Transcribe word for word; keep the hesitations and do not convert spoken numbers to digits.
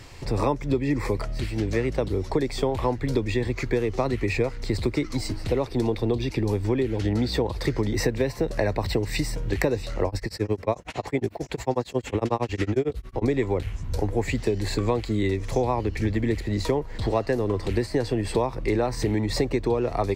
Rempli d'objets loufoques. C'est une véritable collection remplie d'objets récupérés par des pêcheurs qui est stockée ici. C'est alors qu'il nous montre un objet qu'il aurait volé lors d'une mission à Tripoli. Et cette veste, elle appartient au fils de Kadhafi. Alors est-ce que c'est vrai ou pas? Après une courte formation sur l'amarrage et les nœuds, on met les voiles. On profite de ce vent qui est trop rare depuis le début de l'expédition pour atteindre notre destination du soir. Et là, c'est menu cinq étoiles avec